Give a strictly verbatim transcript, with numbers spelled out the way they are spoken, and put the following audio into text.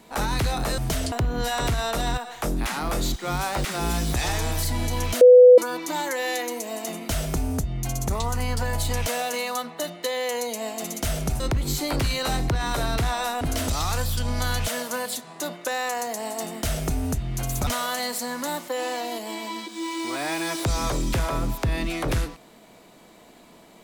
I got it, la la la, how I stride like married to the broke my ray. Corny but your girl, you want the day. The bitch singing like la la la. Artist with my dreams, but you the bad. I'm honest in my bed. When I popped off, then you go